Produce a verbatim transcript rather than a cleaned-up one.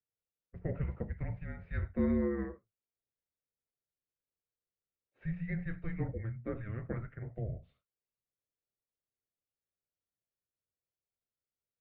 Es como que los capítulos tienen cierta... Sí, siguen cierto hilo argumental, y a mí me parece que no todos.